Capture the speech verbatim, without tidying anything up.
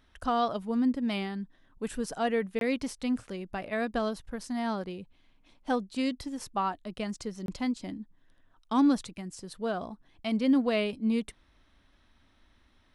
call of woman to man, which was uttered very distinctly by Arabella's personality, held Jude to the spot against his intention, almost against his will, and in a way new to